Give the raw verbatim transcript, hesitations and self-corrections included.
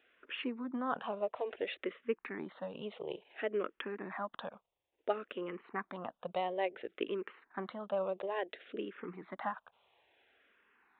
She would not have accomplished this victory so easily had not Toto helped her, barking and snapping at the bare legs of the imps until they were glad to flee from his attack.